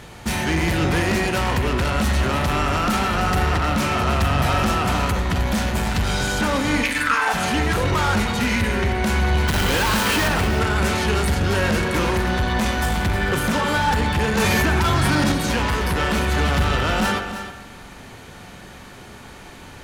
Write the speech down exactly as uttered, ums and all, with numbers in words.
Feel it all the time. So he hides you, my dear, but I cannot just let go. For like a thousand times I've tried.